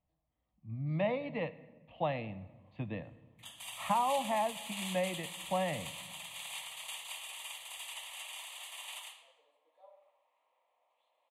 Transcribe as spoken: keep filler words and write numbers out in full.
made it plain to them. How has he made it plain?